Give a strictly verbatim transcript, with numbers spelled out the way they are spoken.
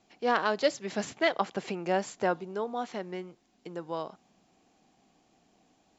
Yeah, I'll just with a snap of the fingers, there'll be no more famine in the world.